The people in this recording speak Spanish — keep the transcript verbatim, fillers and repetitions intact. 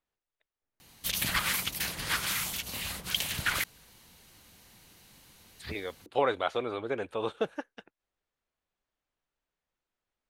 Sí, pobres masones, lo meten en todo.